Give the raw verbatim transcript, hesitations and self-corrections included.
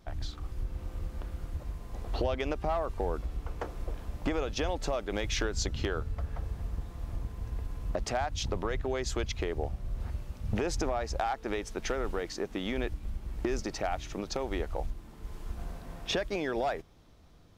Plug in the power cord. Give it a gentle tug to make sure it's secure. Attach the breakaway switch cable. This device activates the trailer brakes if the unit is detached from the tow vehicle. Checking your light.